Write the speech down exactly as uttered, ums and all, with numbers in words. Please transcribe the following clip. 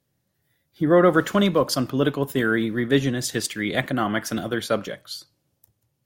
He wrote over twenty books on political theory, revisionist history, economics, and other subjects.